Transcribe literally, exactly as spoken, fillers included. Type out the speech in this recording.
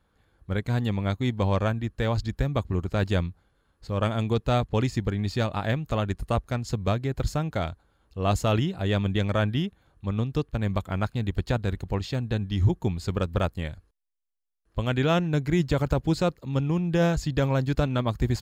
Mereka hanya mengakui bahwa Randi tewas ditembak peluru tajam. Seorang anggota polisi berinisial A M telah ditetapkan sebagai tersangka. Lasali, ayah mendiang Randi, menuntut penembak anaknya dipecat dari kepolisian dan dihukum seberat-beratnya. Pengadilan Negeri Jakarta Pusat menunda sidang lanjutan enam aktivis